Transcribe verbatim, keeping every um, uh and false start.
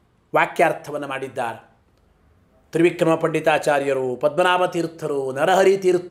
ವಾಕ್ಯಾರ್ಥವನ್ನು ಮಾಡಿದ್ದಾರೆ. ತ್ರಿವಿಕ್ರಮ ಪಂಡಿತಾಚಾರ್ಯರು, ಪದ್ಮನಾಭ ತೀರ್ಥರು, ನರಹರಿ ತೀರ್ಥರು